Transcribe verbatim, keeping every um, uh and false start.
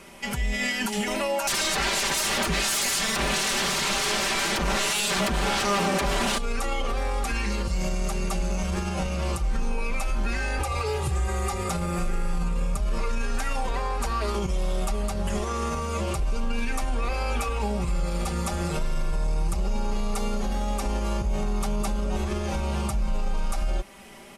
You know what?